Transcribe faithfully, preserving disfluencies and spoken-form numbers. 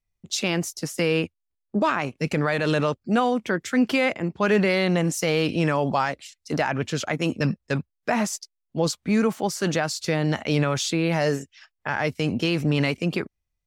a chance to say why. They can write a little note or trinket and put it in and say, you know, why to dad, which was, I think, the, the best, most beautiful suggestion, you know, she has, I think, gave me. And I think it